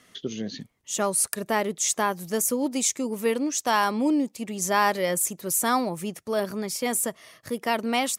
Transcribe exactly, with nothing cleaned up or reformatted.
de urgência. Já o secretário de Estado da Saúde diz que o Governo está a monitorizar a situação. Ouvido pela Renascença, Ricardo Mestre